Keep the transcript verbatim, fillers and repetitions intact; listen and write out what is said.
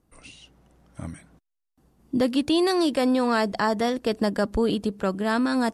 Amen. Dagiti nangyiganyo nga ad-adal ket nagapu iti programa nga